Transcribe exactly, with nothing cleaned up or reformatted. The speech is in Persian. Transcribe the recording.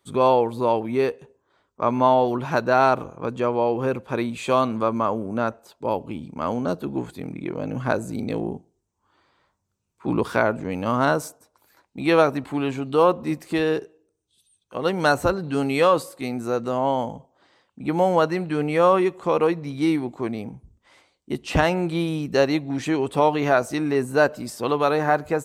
روزگار ضایع و مال هدر و جواهر پریشان و معونت باقی. معونت رو گفتیم دیگه، یعنی هزینه و پول و خرج و اینا هست. میگه وقتی پولش رو داد دید که حالا این مسئله دنیاست که این زده ها. میگه ما اومدیم دنیا یه کارهای دیگه ای بکنیم، یه چنگی در یه گوشه اتاقی هست، یه لذتی است. حالا برای هر کس